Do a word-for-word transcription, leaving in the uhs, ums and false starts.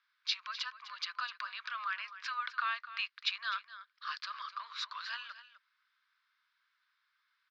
जी बचत म्हज्या कल्पनेप्रमाणे चड काळ तिगची ना हाचो म्हाका हुस्को जाल्लो.